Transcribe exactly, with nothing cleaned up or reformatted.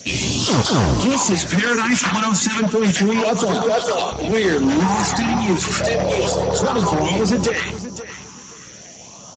This is Paradise one oh seven point three. What's up? What's up? We're lost in music. twenty-four hours a day.